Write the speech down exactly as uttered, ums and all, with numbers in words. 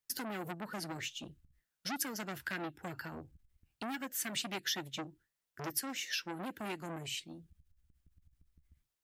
Często miał wybuchy złości. Rzucał zabawkami, płakał i nawet sam siebie krzywdził, gdy coś szło nie po jego myśli.